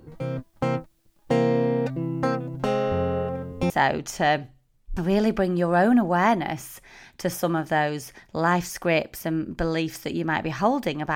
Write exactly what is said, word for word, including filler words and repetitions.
So to really bring your own awareness to some of those life scripts and beliefs that you might be holding about